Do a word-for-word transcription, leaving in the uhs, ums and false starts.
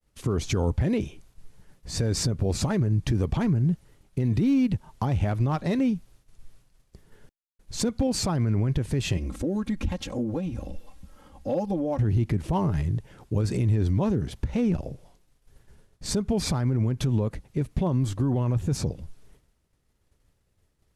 First your penny. Says Simple Simon to the pieman, Indeed, I have not any. Simple Simon went a-fishing for to catch a whale. All the water he could find was in his mother's pail. Simple Simon went to look if plums grew on a thistle.